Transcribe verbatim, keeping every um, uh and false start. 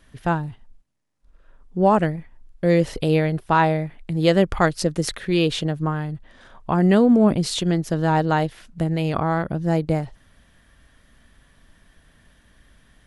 Five. Water, earth, air, and fire, and the other parts of this creation of mine, are no more instruments of thy life than they are of thy death.